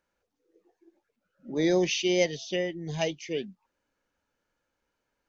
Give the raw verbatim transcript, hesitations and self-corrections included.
We all shared a certain hatred.